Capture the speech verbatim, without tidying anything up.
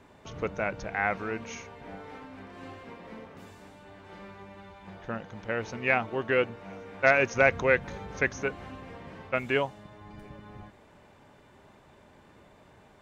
Just put that to average. Current comparison. Yeah, we're good. Uh, it's that quick. Fixed it. Done deal.